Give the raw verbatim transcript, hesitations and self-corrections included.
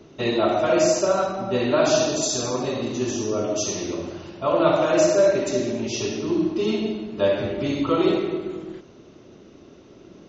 È la festa dell'ascensione di Gesù al cielo. È una festa che ci riunisce tutti, dai più piccoli